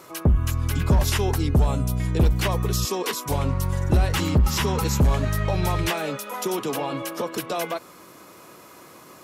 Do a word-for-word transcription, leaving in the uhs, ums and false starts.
You can't sorty one, in a club with the shortest one. Lighty, shortest one, on my mind, Georgia one, crocodile back.